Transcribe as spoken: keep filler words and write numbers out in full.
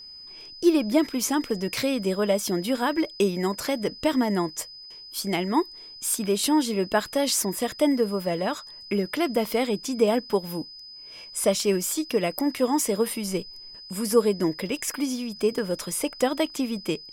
Il est bien plus simple de créer des relations durables et une entraide permanente. Finalement, si l'échange et le partage sont certaines de vos valeurs, le club d'affaires est idéal pour vous. Sachez aussi que la concurrence est refusée. Vous aurez donc l'exclusivité de votre secteur d'activité.